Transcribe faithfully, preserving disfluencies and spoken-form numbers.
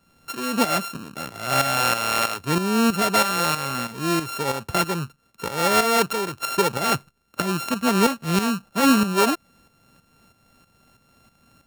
되었습니다. 아, 김서방의 이 소파 좀 저쪽으로 치워봐. 아, 이 소파요? 응. 아니, 뭐?